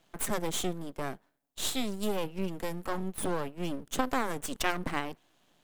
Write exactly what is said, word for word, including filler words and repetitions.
测的是你的事业运跟工作运，抽到了几张牌。